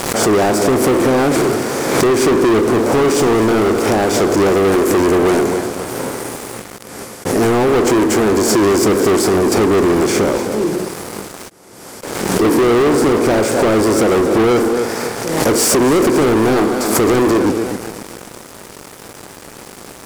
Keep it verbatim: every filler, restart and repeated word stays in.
actually asking for cash, there should be a proportional amount of cash at the other end for you to win. And all what you're trying to see is if there's some integrity in the show. If there is no cash prizes that are worth a significant amount for them to